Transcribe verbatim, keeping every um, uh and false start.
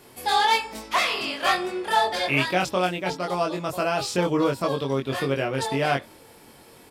Ikastolan ikastutako baldin bazara, seguru ezagutuko dituzu bere abestiak.